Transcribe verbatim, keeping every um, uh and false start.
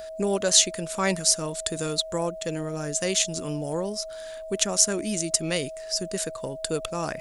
nor does she confine herself to those broad generalizations on morals which are so easy to make, so difficult to apply.